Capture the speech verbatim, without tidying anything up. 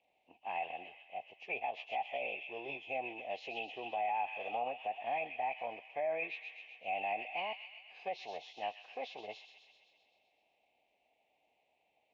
island at the Treehouse Cafe. We'll leave him uh, singing Kumbaya for the moment, but I'm back on the prairies, and I'm at Chrysalis. Now, Chrysalis